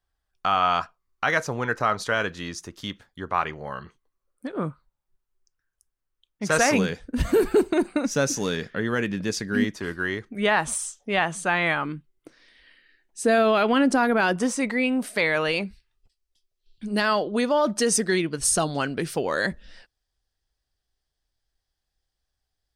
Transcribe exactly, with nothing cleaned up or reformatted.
Uh, I got some wintertime strategies to keep your body warm. Ooh. Exciting. Cecily. Cecily, are you ready to disagree to agree? Yes. Yes, I am. So I want to talk about disagreeing fairly. Now, we've all disagreed with someone before.